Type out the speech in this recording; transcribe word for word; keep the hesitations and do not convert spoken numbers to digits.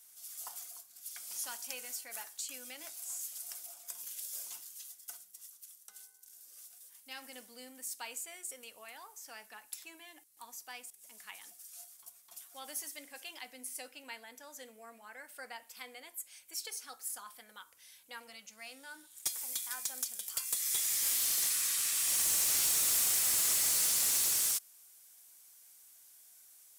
Saute this for about two minutes. Now I'm going to bloom the spices in the oil. So I've got cumin, allspice, and cayenne. While this has been cooking, I've been soaking my lentils in warm water for about ten minutes. This just helps soften them up. Now I'm going to drain them and add them to the pot.